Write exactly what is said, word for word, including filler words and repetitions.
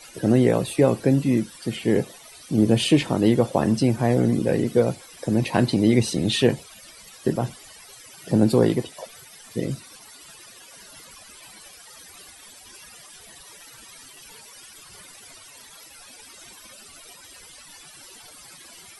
可能也要需要根据就是你的市场的一个环境，还有你的一个可能产品的一个形式，对吧？可能做一个调整。对。